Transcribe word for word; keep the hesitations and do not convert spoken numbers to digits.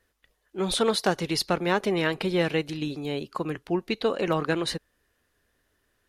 Non sono stati risparmiati neanche gli arredi lignei, come il pulpito e l'organo settante.